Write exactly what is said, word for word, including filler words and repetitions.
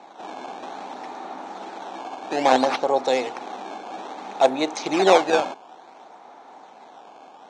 To minus करो तो eight. अब ये थ्री रह गया,